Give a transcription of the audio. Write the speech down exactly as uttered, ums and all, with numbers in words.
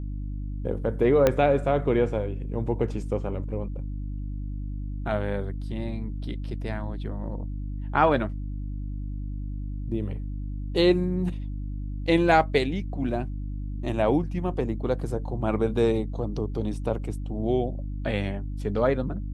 Eh, Pero te digo, está, estaba curiosa y un poco chistosa la pregunta. A ver, ¿quién, qué, qué te hago yo? Ah, bueno, Dime. en, en la película, en la última película que sacó Marvel de cuando Tony Stark estuvo eh, siendo Iron Man.